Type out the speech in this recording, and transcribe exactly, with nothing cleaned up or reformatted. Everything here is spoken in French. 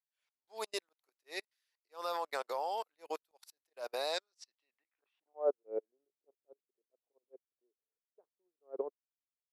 Bourigné de l'autre côté. Et en avant Guingamp, les retours c'était la même. C'était dès que le chinois de l'Union Sainte, c'était pas trop honnête, c'était Cartouche dans la grande